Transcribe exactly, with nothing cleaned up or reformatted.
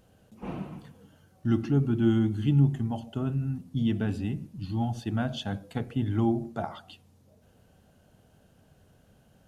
Le club de Greenock Morton y est basé, jouant ses matchs à Cappielow Park.